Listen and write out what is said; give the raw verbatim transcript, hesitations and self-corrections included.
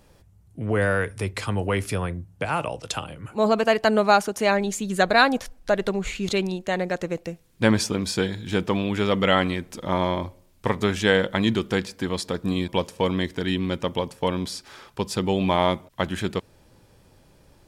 where they come away feeling bad all the time. Mohla by tady ta nová sociální síť zabránit tady tomu šíření té negativity? Nemyslím si, že to může zabránit, uh, protože ani doteď ty ostatní platformy, které Meta Platforms pod sebou má, ať už je to